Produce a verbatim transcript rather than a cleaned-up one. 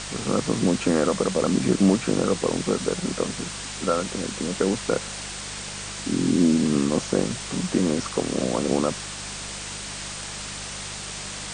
Pues eso es mucho dinero, pero para mí sí es mucho dinero para un server, entonces la verdad me tiene que gustar. Y no sé, tú tienes como alguna